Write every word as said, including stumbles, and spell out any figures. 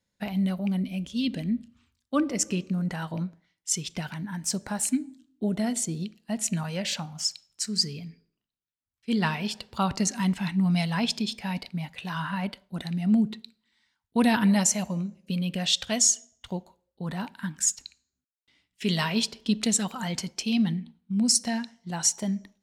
Veränderungen ergeben und es geht nun darum, sich daran anzupassen oder sie als neue Chance zu sehen. Vielleicht braucht es einfach nur mehr Leichtigkeit, mehr Klarheit oder mehr Mut. Oder andersherum weniger Stress, Druck oder Angst. Vielleicht gibt es auch alte Themen, Muster, Lasten